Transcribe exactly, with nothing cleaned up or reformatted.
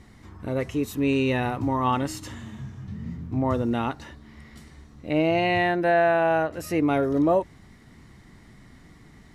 Uh, that keeps me uh, more honest, more than not. And uh, let's see, my remote.